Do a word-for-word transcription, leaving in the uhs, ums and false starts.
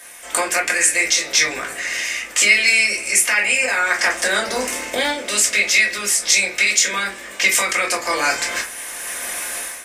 contra a presidente Dilma, que ele estaria acatando um dos pedidos de impeachment que foi protocolado.